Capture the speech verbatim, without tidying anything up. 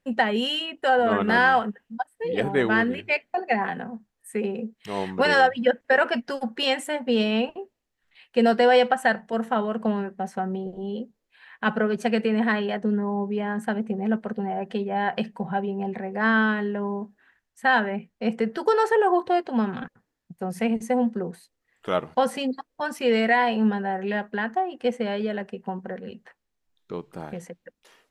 Pintadito, No, no, no. adornado. No, Y es de señor, van una. directo al grano. Sí. No, Bueno, hombre. David, yo espero que tú pienses bien, que no te vaya a pasar, por favor, como me pasó a mí. Aprovecha que tienes ahí a tu novia, ¿sabes? Tienes la oportunidad de que ella escoja bien el regalo, ¿sabes? Este, tú conoces los gustos de tu mamá, entonces ese es un plus. Claro, O si no, considera en mandarle la plata y que sea ella la que compre el grito, total. qué sé yo.